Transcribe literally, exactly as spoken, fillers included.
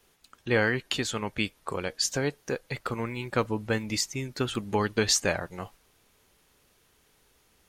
Le orecchie sono piccole, strette e con un incavo ben distinto sul bordo esterno.